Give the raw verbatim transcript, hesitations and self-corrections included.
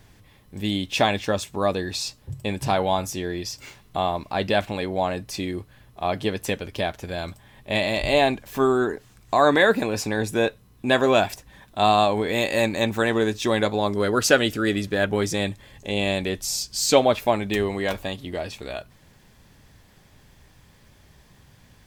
the China Trust brothers in the Taiwan series, um, I definitely wanted to uh, give a tip of the cap to them. And, and for our American listeners that never left, uh, and, and for anybody that's joined up along the way, we're seventy-three of these bad boys in, and it's so much fun to do, and we got to thank you guys for that.